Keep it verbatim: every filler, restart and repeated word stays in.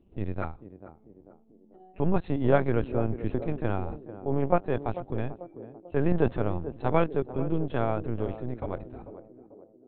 일이다. 존맛이 이야기를 쓴 귀스킨트나 오밀바트의 파수꾼에 셀린저처럼 자발적 은둔자들도 있으니까 말이다.